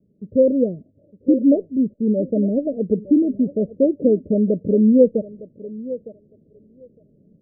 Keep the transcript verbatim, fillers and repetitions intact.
Victoria should not be seen as another opportunity for sacred entrepreneurs.